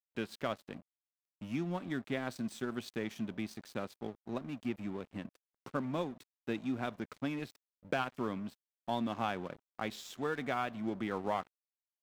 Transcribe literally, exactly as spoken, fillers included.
disgusting. You want your gas and service station to be successful? Let me give you a hint. Promote that you have the cleanest bathrooms on the highway. I swear to God, you will be a rock